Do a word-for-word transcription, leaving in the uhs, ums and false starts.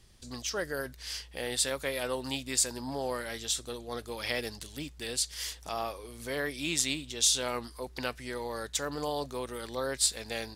been triggered, and you say, okay, I don't need this anymore, I just want to go ahead and delete this. Uh, very easy. Just um, open up your terminal, go to alerts, and then